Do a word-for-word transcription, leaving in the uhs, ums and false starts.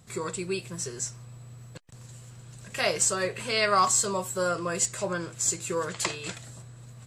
purity weaknesses. Okay, so here are some of the most common security